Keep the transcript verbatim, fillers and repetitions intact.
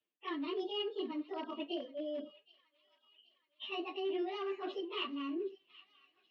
ก่อนหน้านี้แค่เห็นทำตัวปกติดีใครจะไปรู้เราว่าเขาคิดแบบนั้น